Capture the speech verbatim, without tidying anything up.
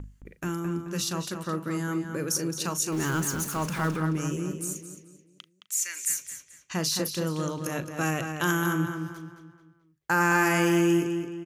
um, the shelter program. It was in Chelsea, Mass. It was called Harbor Maids. Since has shifted a little bit, but um, I